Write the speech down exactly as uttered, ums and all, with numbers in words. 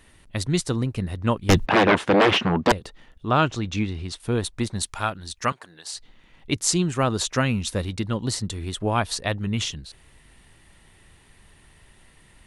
As Mister Lincoln had not yet paid off the national debt, largely due to his first business partner's drunkenness, it seems rather strange that he did not listen to his wife's admonitions.